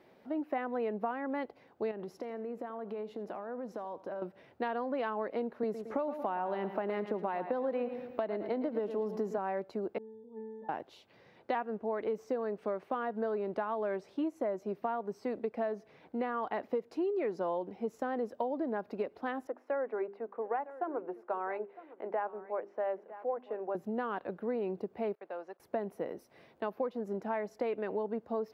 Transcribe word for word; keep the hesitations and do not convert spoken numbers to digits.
Loving family environment, we understand these allegations are a result of not only our increased profile and financial viability, but an individual's desire to such. Davenport is suing for five million dollars. He says he filed the suit because now at fifteen years old, his son is old enough to get plastic surgery to correct some of the scarring, and Davenport says Fortune was not agreeing to pay for those expenses. Now, Fortune's entire statement will be posted